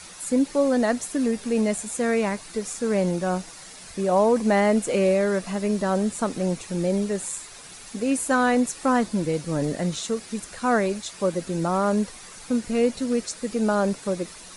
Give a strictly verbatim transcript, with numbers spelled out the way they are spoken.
simple and absolutely necessary act of surrender, the old man's air of having done something tremendous. These signs frightened Edwin and shook his courage for the demand compared to which the demand for the